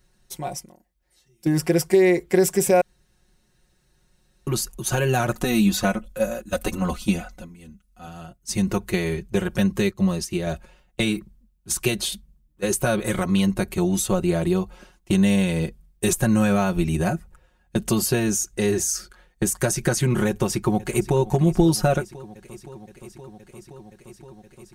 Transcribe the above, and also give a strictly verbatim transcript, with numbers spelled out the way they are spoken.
más, ¿no? Entonces, ¿crees que, crees que sea usar el arte y usar uh, la tecnología también? Uh, siento que de repente, como decía, hey, Sketch, esta herramienta que uso a diario, tiene esta nueva habilidad. Entonces es, es casi casi un reto, así como que, hey, ¿puedo, ¿cómo puedo usar?